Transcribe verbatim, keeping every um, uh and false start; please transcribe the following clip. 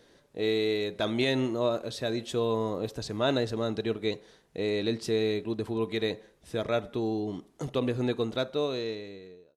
Eh, también ¿no? se ha dicho esta semana y semana anterior que eh, el Elche Club de Fútbol quiere cerrar tu, tu ampliación de contrato. Eh,